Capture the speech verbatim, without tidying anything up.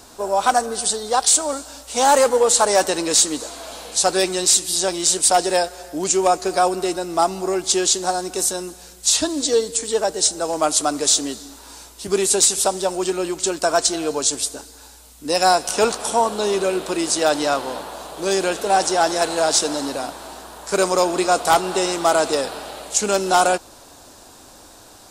보고 하나님이 주신 약속을 헤아려보고 살아야 되는 것입니다. 사도행전 십칠 장 이십사 절에 우주와 그 가운데 있는 만물을 지으신 하나님께서는 천지의 주제가 되신다고 말씀한 것입니다. 히브리서 십삼 장 오 절로 육 절 다 같이 읽어보십시다. 내가 결코 너희를 버리지 아니하고 너희를 떠나지 아니하리라 하셨느니라. 그러므로 우리가 담대히 말하되 주는 나를